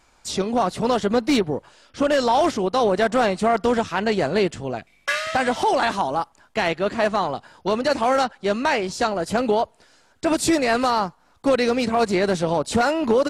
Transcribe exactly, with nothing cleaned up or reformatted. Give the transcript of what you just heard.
情况穷到什么地步？说那老鼠到我家转一圈都是含着眼泪出来，但是后来好了，改革开放了，我们家桃呢也迈向了全国。这不去年嘛，过这个蜜桃节的时候，全国的